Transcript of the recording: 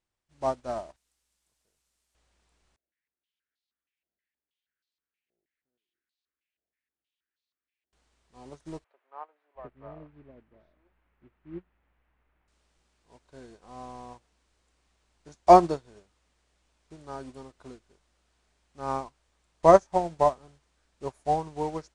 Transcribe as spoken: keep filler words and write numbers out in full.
Bada. Now let's look technology like technology that. like that. You see? Okay, uh, it's under here. See, now you're gonna click it. Now, first home button, your phone will respond.